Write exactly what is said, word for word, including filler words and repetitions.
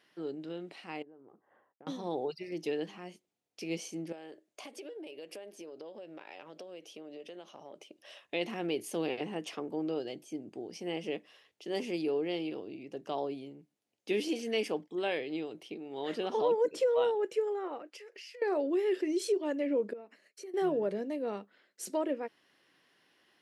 伦敦拍的嘛，然后我就是觉得他这个新专，他基本每个专辑我都会买，然后都会听，我觉得真的好好听，而且他每次我感觉他的唱功都有在进步，现在是真的是游刃有余的高音，尤其是那首 Blur 你有听吗？我真的好喜欢。哦，我听了我听了，这是我也很喜欢那首歌，现在我的那个 Spotify